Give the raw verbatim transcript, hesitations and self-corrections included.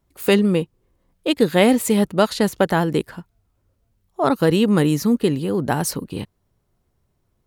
Film میں ایک غیر صحت بخش اسپتال دیکھا اور غریب مریضوں کے لیے اداس ہو گیا۔